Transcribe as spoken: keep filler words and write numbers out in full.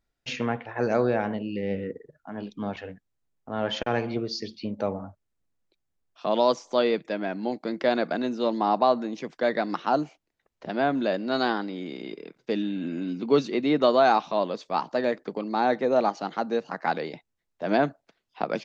ماشي معاك الحال قوي عن ال عن ال اتناشر يعني. انا ارشح لك جيب ال تلتاشر طبعا. خلاص طيب تمام، ممكن كان نبقى ننزل مع بعض نشوف كده كام محل. تمام، لان انا يعني في الجزء دي ده ضايع خالص، فاحتاجك تكون معايا كده لحسن حد يضحك عليا. تمام، هبقى